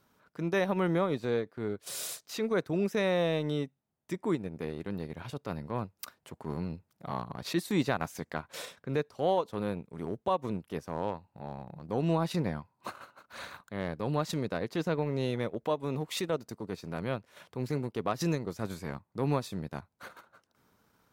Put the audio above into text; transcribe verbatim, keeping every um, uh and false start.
근데 하물며 이제 그 친구의 동생이 듣고 있는데 이런 얘기를 하셨다는 건 조금 어, 실수이지 않았을까. 근데 더 저는 우리 오빠분께서 어, 너무 하시네요. 네, 너무 하십니다. 일칠사공님의 오빠분 혹시라도 듣고 계신다면 동생분께 맛있는 거 사주세요. 너무 하십니다.